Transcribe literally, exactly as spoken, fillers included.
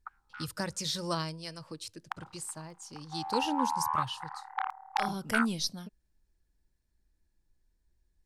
И в карте желаний она хочет это прописать. Ей тоже нужно спрашивать? А, конечно.